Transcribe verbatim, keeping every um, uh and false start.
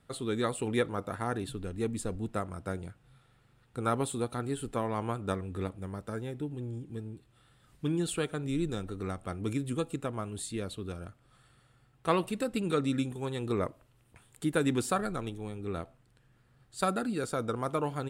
sudah dia langsung lihat matahari, sudah dia bisa buta matanya. Kenapa? Sudah kan dia sudah terlalu lama dalam gelap, dan matanya itu men, men, menyesuaikan diri dengan kegelapan. Begitu juga kita manusia, saudara. Kalau kita tinggal di lingkungan yang gelap, kita dibesarkan dalam lingkungan yang gelap, sadar tidak sadar, mata rohani